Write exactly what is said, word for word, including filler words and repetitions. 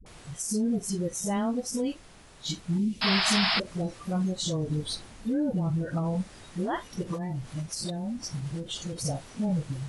As soon as he was sound asleep, she freed Vincent the cloak from her shoulders, threw it on her own, left the granite and stones, and perched herself home again.